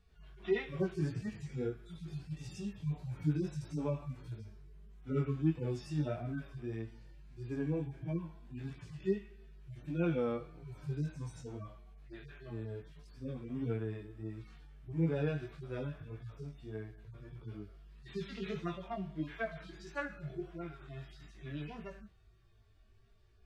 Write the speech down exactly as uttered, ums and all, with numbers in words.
Et en fait, c'est l'explique que tout ce qui est ici, on faisait, c'est savoir comment on faisait. Là, aujourd'hui, tu as réussi à mettre des, des éléments du point, les expliquer. Au final, euh, on faisait sans savoir. Et euh, c'est là, on a mis euh, les, les, les mots derrière, des choses derrière pour les personnes qui euh, ont fait le jeu. C'est aussi quelque chose d'important que vous pouvez faire, parce que c'est ça le plus gros problème de la créativité. Les gens,